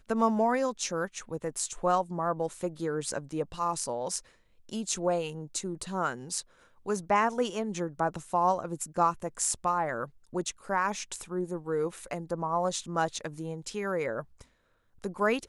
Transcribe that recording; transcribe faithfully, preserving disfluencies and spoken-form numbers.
The memorial church, with its twelve marble figures of the apostles, each weighing two tons, was badly injured by the fall of its Gothic spire, which crashed through the roof and demolished much of the interior. The great